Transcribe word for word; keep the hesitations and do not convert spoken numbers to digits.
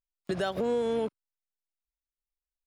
Le daron